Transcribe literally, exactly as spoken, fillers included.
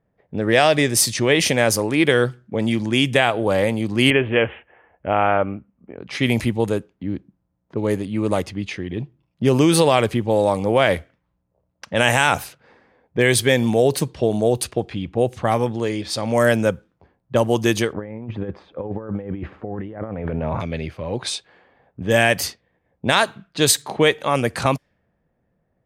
And the reality of the situation as a leader, when you lead that way and you lead as if um, you know, treating people that you the way that you would like to be treated, you'll lose a lot of people along the way. And I have. There's been multiple, multiple people, probably somewhere in the double digit range that's over maybe forty. I don't even know how many folks that not just quit on the company,